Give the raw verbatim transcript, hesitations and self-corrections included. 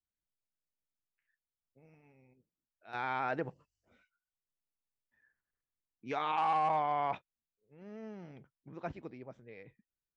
うーん。ああ、でも、いやー、うーん、難しいこと言いますね。